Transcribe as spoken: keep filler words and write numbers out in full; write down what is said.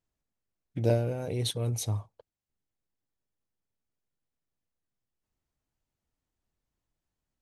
ده ايه سؤال صعب.